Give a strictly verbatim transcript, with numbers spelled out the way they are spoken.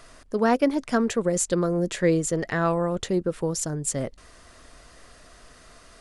The wagon had come to rest among the trees an hour or two before sunset.